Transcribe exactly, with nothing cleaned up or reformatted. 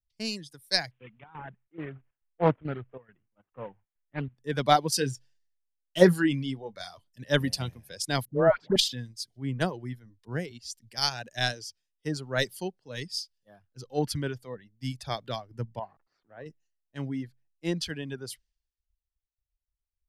change the fact that God is ultimate authority. Let's go. And the Bible says every knee will bow and every tongue confess. Now, for us Christians, we know we've embraced God as his rightful place, yeah. as ultimate authority, the top dog, the boss, right? And we've entered into this